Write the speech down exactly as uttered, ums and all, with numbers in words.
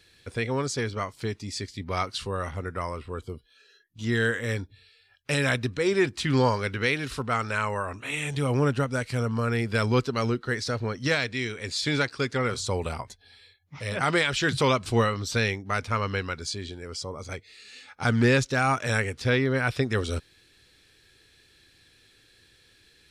I think I want to say it was about fifty, sixty bucks for a hundred dollars worth of gear. And, and I debated too long. I debated for about an hour on, man, do I want to drop that kind of money? Then I looked at my Loot Crate stuff and went, yeah, I do. And as soon as I clicked on it, it was sold out. And I mean, I'm sure it sold out before. I'm saying by the time I made my decision, it was sold out. I was like, I missed out. And I can tell you, man, I think there was a